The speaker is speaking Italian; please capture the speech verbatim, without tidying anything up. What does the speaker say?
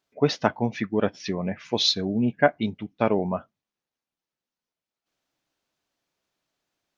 Questa configurazione fosse unica in tutta Roma.